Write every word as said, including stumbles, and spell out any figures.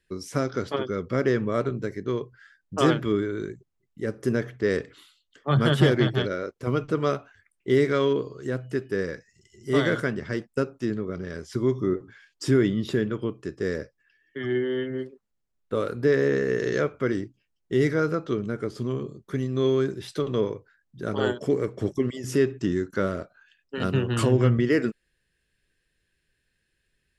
サーカスとはい。かバレエもあるんだけど、全はい。部やってなくて、はい。街歩いたらたまたま映画をやってて、映画はい。館に入ったっていうのがね、すごく強い印象に残ってて、へえ。とで、やっぱり映画だとなんかその国の人の、あのはい。こ国民性っていうか、うん、あのうん、うん、顔うん。が見れる